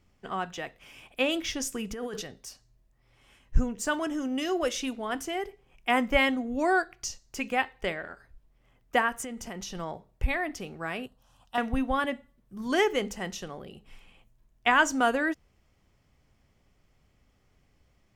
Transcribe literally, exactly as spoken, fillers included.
object, anxiously diligent, who someone who knew what she wanted and then worked to get there. That's intentional parenting, right? And we want to live intentionally. As mothers,